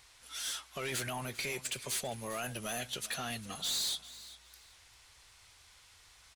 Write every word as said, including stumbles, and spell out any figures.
or even on a cape to perform a random act of kindness.